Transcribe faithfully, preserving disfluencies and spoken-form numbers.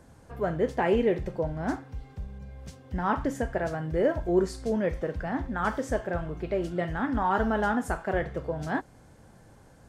வந்து தயிர் எடுத்துக்கோங்க. நாட்டு சர்க்கரை வந்து ஒரு ஸ்பூன் எடுத்துருக்கேன். நாட்டு சர்க்கரை உங்ககிட்ட இல்லைன்னா நார்மலான சர்க்கரை எடுத்துக்கோங்க.